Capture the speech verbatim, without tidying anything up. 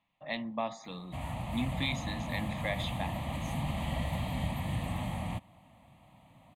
and bustle, new faces and fresh facts.